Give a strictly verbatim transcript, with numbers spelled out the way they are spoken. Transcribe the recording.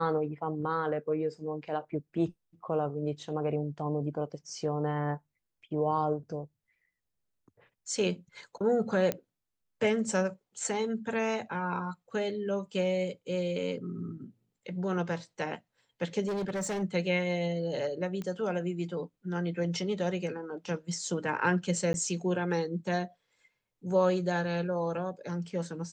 non gli fa male, poi io sono anche la più piccola, quindi c'è magari un tono di protezione più alto. Sì, comunque pensa sempre a quello che è, è buono per te, perché tieni presente che la vita tua la vivi tu, non i tuoi genitori che l'hanno già vissuta, anche se sicuramente vuoi dare loro, anche io sono